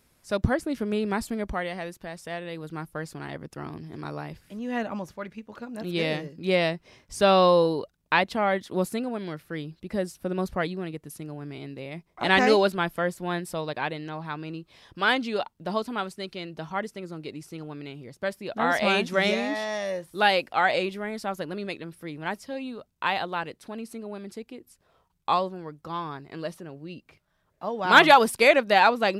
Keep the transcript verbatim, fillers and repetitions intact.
So personally for me, my swinger party I had this past Saturday was my first one I ever thrown in my life. And you had almost forty people come? That's yeah, good. Yeah. So I charged, well, single women were free because for the most part, you want to get the single women in there. And okay. I knew it was my first one, so like I didn't know how many. Mind you, the whole time I was thinking the hardest thing is going to get these single women in here, especially That's our fun. age range. Yes. Like our age range. So I was like, let me make them free. When I tell you I allotted twenty single women tickets, all of them were gone in less than a week. Oh, wow. Mind you, I was scared of that. I was like,